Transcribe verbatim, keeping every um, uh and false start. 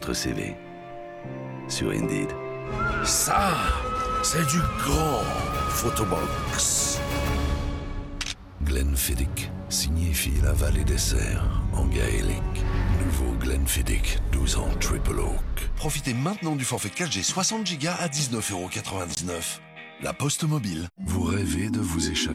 Votre C V sur Indeed. Ça, c'est du grand Photobox. Glenfiddich signifie la vallée des cerfs en gaélique. Nouveau Glenfiddich douze ans Triple Oak. Profitez maintenant du forfait quatre G soixante gigas à dix-neuf euros quatre-vingt-dix-neuf. La Poste Mobile. Vous rêvez de vous échapper